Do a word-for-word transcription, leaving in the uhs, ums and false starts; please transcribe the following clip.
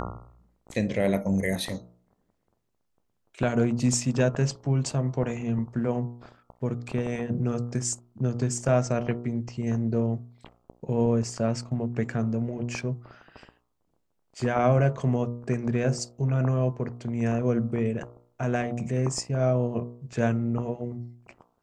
dentro de la congregación. Claro, y si si ya te expulsan, por ejemplo, porque no te, es- no te estás arrepintiendo o estás como pecando mucho, ya ahora como tendrías una nueva oportunidad de volver a la iglesia o ya no,